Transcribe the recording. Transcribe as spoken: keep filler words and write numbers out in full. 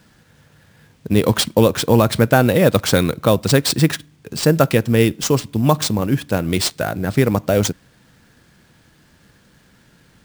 Niin ollaanko me tämän eetoksen kautta, siksi, siksi sen takia, että me ei suostuttu maksamaan yhtään mistään, nämä firmat tajusivat,